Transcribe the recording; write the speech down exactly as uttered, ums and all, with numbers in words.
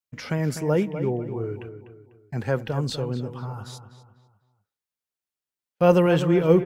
translate your word, and have done so in the past. Father, as we open